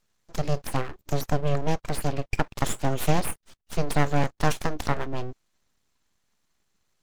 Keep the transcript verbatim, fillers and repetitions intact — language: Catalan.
utilitzar des d'avionetes i helicòpters lleugers fins a reactors d'entrenament.